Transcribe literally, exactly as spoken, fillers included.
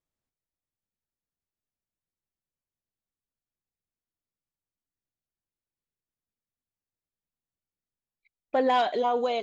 Pues la, la abuela,